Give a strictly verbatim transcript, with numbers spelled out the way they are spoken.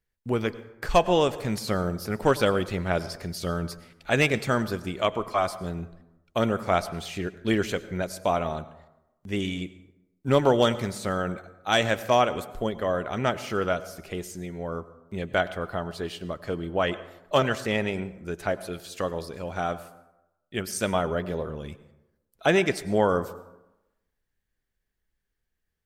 with a couple of concerns, and of course every team has its concerns. I think in terms of the upperclassmen, underclassmen leadership, and that's spot on. The number one concern, I have thought it was point guard. I'm not sure that's the case anymore. You know, back to our conversation about Kobe White, understanding the types of struggles that he'll have, you know, semi-regularly. I think it's more of